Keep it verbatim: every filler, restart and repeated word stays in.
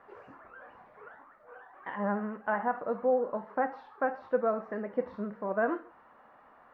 Um, I have a bowl of veg vegetables in the kitchen for them.